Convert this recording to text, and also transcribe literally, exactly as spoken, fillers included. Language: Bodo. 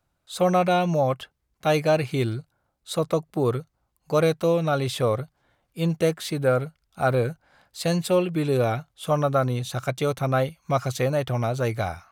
सनाडा मठ, tiger hill, Chatakpur, गरेट Nalichaur, intake cedar आरो सेंचल बिलोआ सनाडानि साखाथियाव थानाय माखासे नायथावना जायगा।